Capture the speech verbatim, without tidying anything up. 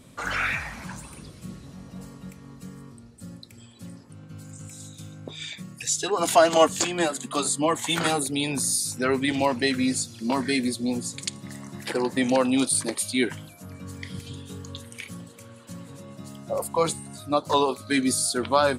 I still want to find more females, because more females means there will be more babies. More babies means there will be more newts next year. Of course, not all of the babies survive.